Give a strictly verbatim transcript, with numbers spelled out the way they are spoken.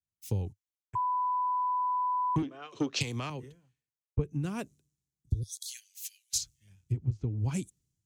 folk who, who came out, yeah. but not those folks. Yeah. It was the white